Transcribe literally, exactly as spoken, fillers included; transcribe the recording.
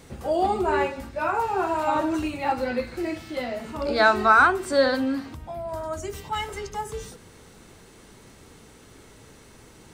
Oh mein Gott! Pauli, wir haben sogar eine Knöpfchen. Ja, Wahnsinn. Oh, sie freuen sich, dass ich